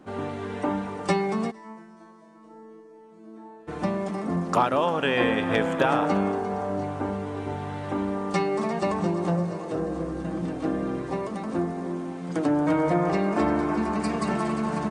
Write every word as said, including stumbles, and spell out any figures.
قرار هفده